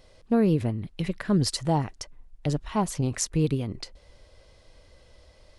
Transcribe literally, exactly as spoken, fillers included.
nor even, if it comes to that, as a passing expedient.